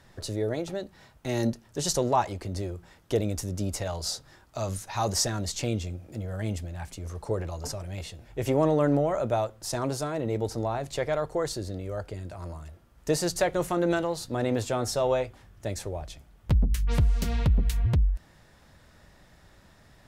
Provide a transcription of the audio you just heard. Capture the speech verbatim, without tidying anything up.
parts of your arrangement, and there's just a lot you can do getting into the details of how the sound is changing in your arrangement after you've recorded all this automation. If you want to learn more about sound design in Ableton Live, check out our courses in New York and online. This is Techno Fundamentals. My name is John Selway. Thanks for watching.